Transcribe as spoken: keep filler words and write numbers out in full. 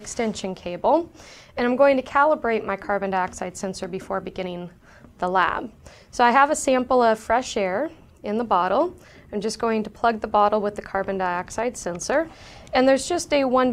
extension cable, and I'm going to calibrate my carbon dioxide sensor before beginning the lab. So I have a sample of fresh air in the bottle. I'm just going to plug the bottle with the carbon dioxide sensor, and there's just a one